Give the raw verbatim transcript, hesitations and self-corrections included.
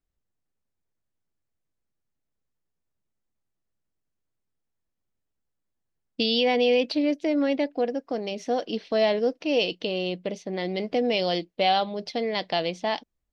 Sí, Dani, de hecho yo estoy muy de acuerdo con eso y fue algo que, que personalmente me golpeaba mucho en la cabeza